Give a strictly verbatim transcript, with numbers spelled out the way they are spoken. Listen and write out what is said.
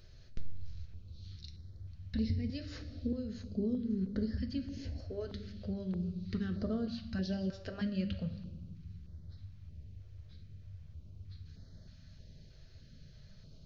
Приходи в хуй в голову, приходи в ход в голову, пробрось, пожалуйста, монетку.